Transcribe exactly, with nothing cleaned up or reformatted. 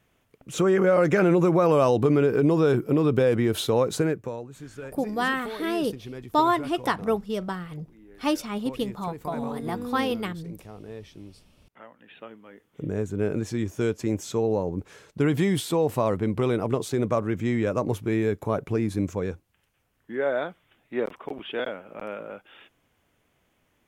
So here we are again, another Weller album and another another baby of sorts, isn't it, Paul? This is คุมว่าให้ป้อนให้กับโรงพยาบาลให้ใช้ให้เพียงพอก่อนแล้วค่อยนำAmazing, isn't it? And this is your thirteenth solo album. The reviews so far have been brilliant. I've not seen a bad review yet. That must be uh, quite pleasing for you. Yeah, yeah, of course, yeah. Uh,